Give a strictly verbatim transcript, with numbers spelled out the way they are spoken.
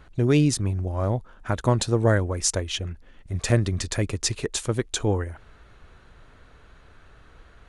Louise, meanwhile, had gone to the railway station, intending to take a ticket for Victoria.